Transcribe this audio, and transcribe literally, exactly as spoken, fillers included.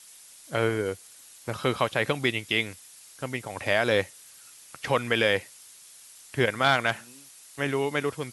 เออแล้วคือเขาใช้เครื่องบินจริงๆเครื่องบินของแท้เลยชนไปเลยเถื่อนมากนะอืมไม่รู้ไม่รู้ทุน